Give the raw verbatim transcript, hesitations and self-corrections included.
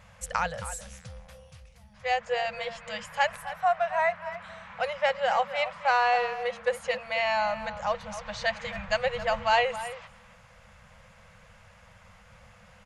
ist alles. Ich werde mich durchs Tanzen vorbereiten und ich werde auf jeden Fall mich ein bisschen mehr mit Autos beschäftigen, damit ich auch weiß,